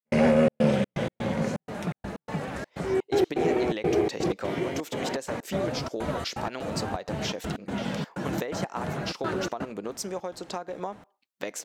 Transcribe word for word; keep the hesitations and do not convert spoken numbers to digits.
Ich bin hier Elektrotechniker und durfte mich deshalb viel mit Strom und Spannung und so weiter beschäftigen. Und welche Art von Strom und Spannung benutzen wir heutzutage immer? Wechselrichter.